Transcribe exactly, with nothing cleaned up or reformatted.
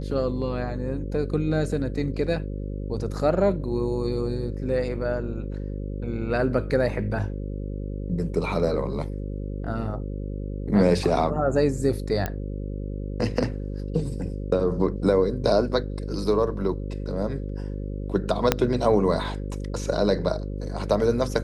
ان شاء الله يعني انت كلها سنتين كده وتتخرج وتلاقي بقى ال- اللي قلبك كده يحبها. بنت الحلال والله. اه. يعني ماشي يا عم. خطبها زي الزفت يعني. طب لو انت قلبك زرار بلوك، تمام، كنت عملته لمين اول واحد؟ اسألك بقى، هتعمله لنفسك